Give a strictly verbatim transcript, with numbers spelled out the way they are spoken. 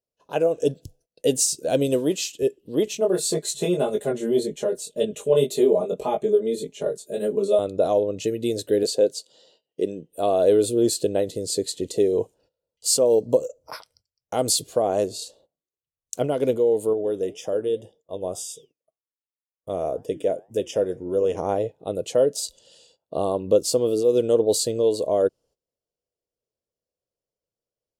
I don't. It, it's. I mean, it reached it reached number sixteen on the country music charts and twenty-two on the popular music charts, and it was on the album Jimmy Dean's Greatest Hits. In uh, it was released in nineteen sixty-two. So, but I'm surprised. I'm not gonna go over where they charted unless uh they got they charted really high on the charts. Um, but some of his other notable singles are